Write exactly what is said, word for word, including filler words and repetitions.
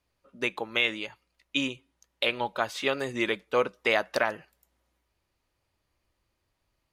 de comedia y, en ocasiones director teatral.